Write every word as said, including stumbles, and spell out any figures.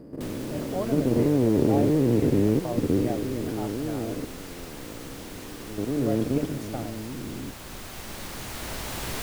and ornamented by the policy out in half an hour. You are to get inside.